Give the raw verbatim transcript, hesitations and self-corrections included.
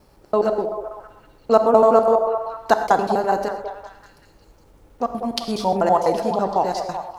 เราเราเราเราจัดการที่เราจะต้องขี่ของหมดไอ้ที่เขาบอกใช่